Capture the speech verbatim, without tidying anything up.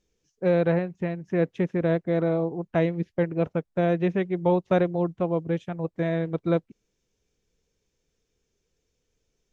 रहन सहन से अच्छे से रहकर अ, वो टाइम स्पेंड कर सकता है। जैसे कि बहुत सारे मोड्स ऑफ ऑपरेशन होते हैं, मतलब